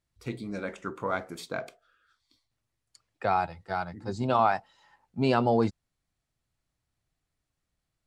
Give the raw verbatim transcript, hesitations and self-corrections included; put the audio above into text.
taking that extra proactive step. Got it. Got it. Because, you know, I, me, I'm always